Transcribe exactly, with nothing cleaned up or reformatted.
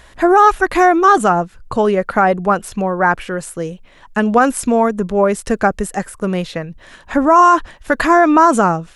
"Hurrah for Karamazov!" Kolya cried once more rapturously, and once more the boys took up his exclamation, "Hurrah for Karamazov!"